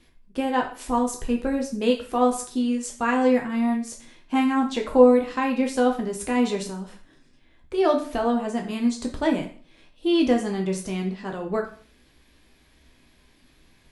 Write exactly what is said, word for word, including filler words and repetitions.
Get up false papers, make false keys, file your irons, hang out your cord, hide yourself, and disguise yourself. The old fellow hasn't managed to play it. He doesn't understand how to work